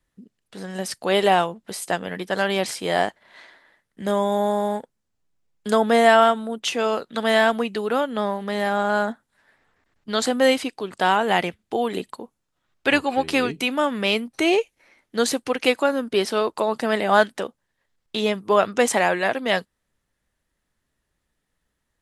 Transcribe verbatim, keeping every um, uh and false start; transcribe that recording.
pues en la escuela o pues también ahorita en la universidad, no, no me daba mucho, no me daba muy duro, no me daba, no se me dificultaba hablar en público. Pero Ok. como que últimamente, no sé por qué cuando empiezo, como que me levanto y em- voy a empezar a hablar, me da